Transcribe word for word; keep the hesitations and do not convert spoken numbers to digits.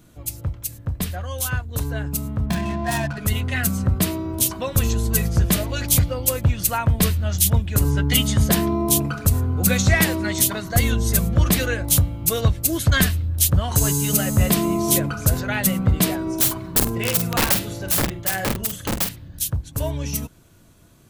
второго августа прилетают американцы. С помощью своих цифровых технологий взламывают наш бункер за три часа. Угощают, значит, раздают всем бургеры. Было вкусно, но хватило опять же не всем. Сожрали американцы. третьего августа прилетают русские. С помощью